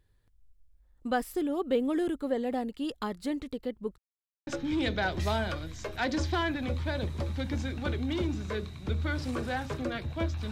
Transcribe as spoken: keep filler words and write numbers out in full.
బస్సులో బెంగుళూరుకు వెళ్ళడానికి urgent ticket book Ask me about violence. I just find it incredible because it, what it means is that the person who's asking that question